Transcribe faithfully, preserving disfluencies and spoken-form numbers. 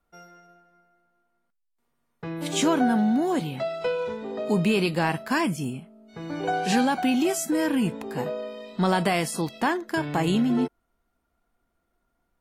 В Черном море у берега Аркадии жила прелестная рыбка, молодая султанка по имени